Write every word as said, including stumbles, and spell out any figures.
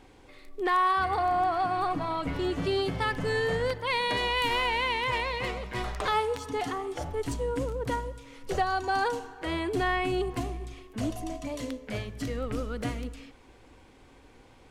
なおも聞きたくて愛して愛してちょうだい黙ってないで見つめていてちょうだい